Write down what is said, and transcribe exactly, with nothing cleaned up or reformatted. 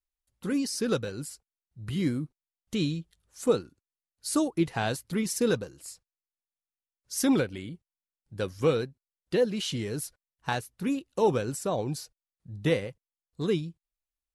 Three syllables, beautiful. So it has three syllables. Similarly, the word delicious has three vowel sounds, de, li,